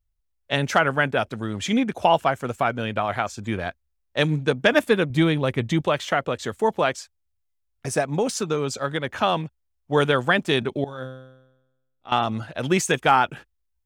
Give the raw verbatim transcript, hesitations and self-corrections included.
and try to rent out the rooms. You need to qualify for the five million dollars house to do that. And the benefit of doing like a duplex, triplex, or fourplex is that most of those are going to come where they're rented, or um, at least they've got